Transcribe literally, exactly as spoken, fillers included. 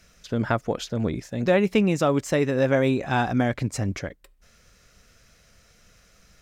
them, have watched them, what you think? The only thing is I would say that they're very uh, American-centric.